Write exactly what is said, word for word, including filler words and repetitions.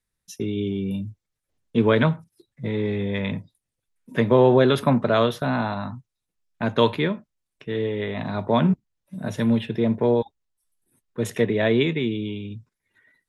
Sí, y bueno, eh, tengo vuelos comprados a, a Tokio, que a Japón. Hace mucho tiempo pues quería ir y,